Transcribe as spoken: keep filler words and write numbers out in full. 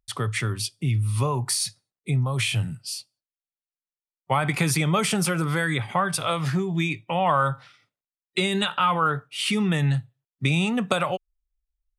scriptures evokes emotions. Why? Because the emotions are the very heart of who we are in our human being, but